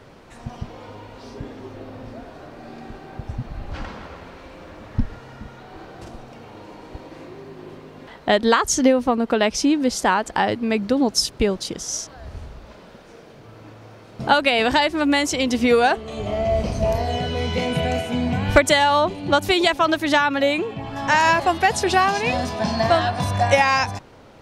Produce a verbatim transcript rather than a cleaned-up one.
Het laatste deel van de collectie bestaat uit McDonald's speeltjes. Oké, okay, we gaan even met mensen interviewen. Vertel, wat vind jij van de verzameling? Uh, van Pets verzameling? Van, ja,